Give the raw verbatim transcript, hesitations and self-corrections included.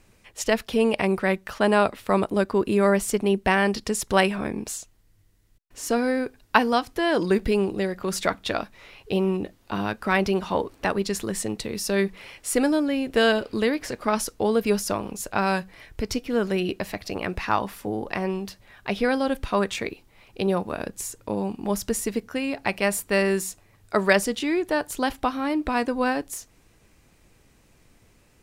Steph King and Greg Klenner from local Eora Sydney band Display Homes. So I love the looping lyrical structure in uh, Grinding Halt that we just listened to. So similarly, the lyrics across all of your songs are particularly affecting and powerful, and I hear a lot of poetry in your words, or more specifically, I guess there's a residue that's left behind by the words.